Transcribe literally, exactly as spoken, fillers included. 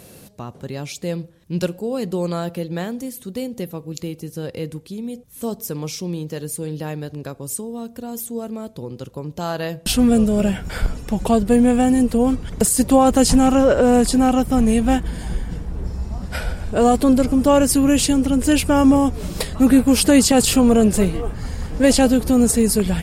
pa përjashtim. Ndërkohë, Edona Kelmendi, studente e Fakultetit të Edukimit, thotë se më shumë i interesojnë lajmet nga Kosova krahasuar me ato ndërkombëtare. Shumë vendore, po ka të bëjë me vendin tonë, situata që na që na rrethon neve. Edhe ato ndërkombëtare sigurisht janë të rëndësishme, ama nuk i kushtoj qatë shumë rëndësi. Veç aty këtu nëse izoloj.